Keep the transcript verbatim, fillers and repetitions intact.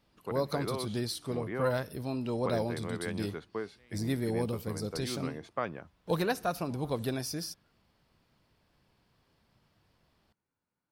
Welcome to today's School of Prayer, even though what I want to do today is give a word of exhortation. Okay, let's start from the book of Genesis.